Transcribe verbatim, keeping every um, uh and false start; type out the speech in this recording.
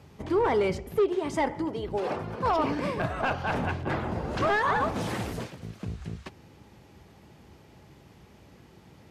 Duales, ziria sartu digu. Oh. Ah?